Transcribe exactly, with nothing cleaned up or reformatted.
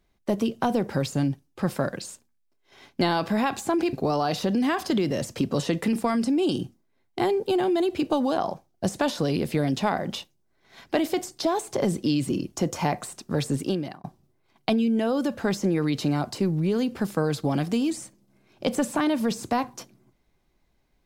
that the other person prefers. Now, perhaps some people, well, I shouldn't have to do this. People should conform to me. And, you know, many people will, especially if you're in charge. But if it's just as easy to text versus email, and you know the person you're reaching out to really prefers one of these, it's a sign of respect